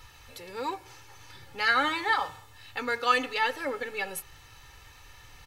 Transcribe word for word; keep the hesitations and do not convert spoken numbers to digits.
Do? Now I know. And we're going to be out there, we're going to be on this